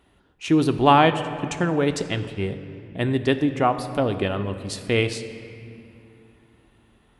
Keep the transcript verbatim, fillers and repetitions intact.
She was obliged to turn away to empty it, and the deadly drops fell again on Loki's face.